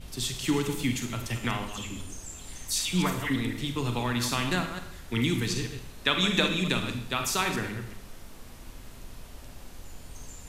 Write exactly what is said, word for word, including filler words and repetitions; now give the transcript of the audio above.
to secure the future of technology. two point three million people have already signed up when you visit w w w dot cybrare